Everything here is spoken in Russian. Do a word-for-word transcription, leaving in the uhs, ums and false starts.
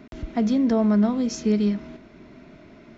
один дома новые серии